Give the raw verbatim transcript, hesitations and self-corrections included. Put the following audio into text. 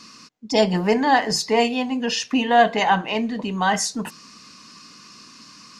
Der Gewinner ist derjenige Spieler, der am Ende die meisten